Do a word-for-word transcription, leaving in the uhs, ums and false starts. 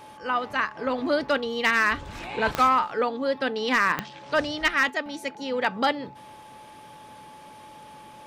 เราจะลงพืชตัวนี้นะคะแล้วก็ลงพืชตัวนี้ค่ะตัวนี้นะคะจะมีสกิลดับเบิล